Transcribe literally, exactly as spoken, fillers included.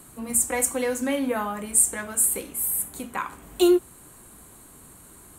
Momentos para escolher os melhores para vocês. Que tal?